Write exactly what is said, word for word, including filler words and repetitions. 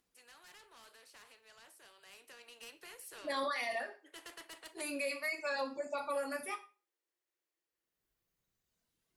Não era moda o chá revelação, né? Então ninguém pensou. Não era. Ninguém pensou. O pessoal falando assim,